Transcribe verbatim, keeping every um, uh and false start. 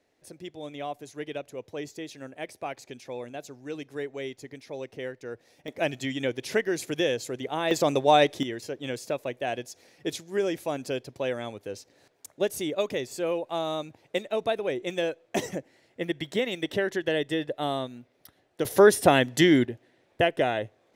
Some people in the office rig it up to a PlayStation or an Xbox controller, and that's a really great way to control a character and kind of do, you know, the triggers for this or the eyes on the Y key or, you know, stuff like that. It's it's really fun to, to play around with this. Let's see. Okay, so, um, and oh, by the way, in the in the beginning, the character that I did um, the first time, dude, that guy,